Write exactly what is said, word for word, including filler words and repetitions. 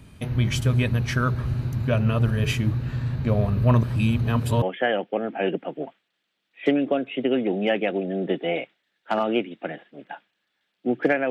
You're still getting a chirp. You've got another issue going. One of the 러시아 여권을 발급하고 시민권 취득을 용이하게 하고 있는 데 대해 강하게 비판했습니다. 우크라이나